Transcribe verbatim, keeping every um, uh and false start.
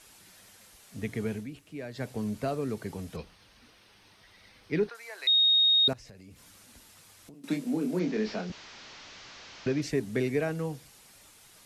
de que Berbisky haya contado lo que contó. El otro día leí a Lázari un tuit muy, muy interesante. Le dice: Belgrano